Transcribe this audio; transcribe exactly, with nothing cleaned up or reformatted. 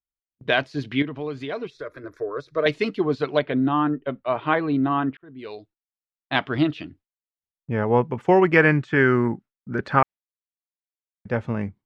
that's as beautiful as the other stuff in the forest. But I think it was a, like a non, a, a highly non-trivial apprehension. Yeah. Well, before we get into the top, definitely